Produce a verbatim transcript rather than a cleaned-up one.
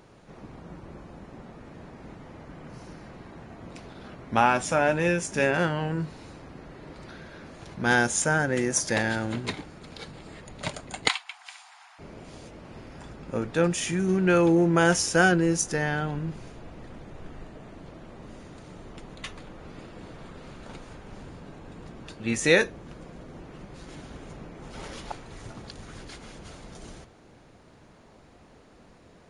My sun is down. My sun is down. Oh, don't you know my sun is down? Do you see it?